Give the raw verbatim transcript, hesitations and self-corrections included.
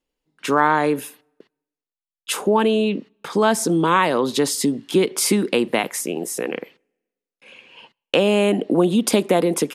drive twenty plus miles just to get to a vaccine center. And when you take that into